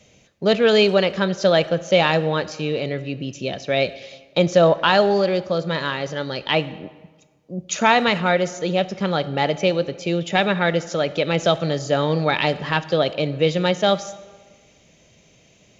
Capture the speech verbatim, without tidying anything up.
Literally, when it comes to like, let's say I want to interview B T S, right? And so I will literally close my eyes and I'm like, I try my hardest. You have to kind of like meditate with it too. Try my hardest to like get myself in a zone where I have to like envision myself